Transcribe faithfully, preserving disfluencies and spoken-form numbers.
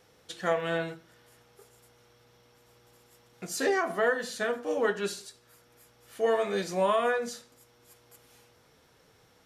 come in. And see how very simple we're just forming these lines.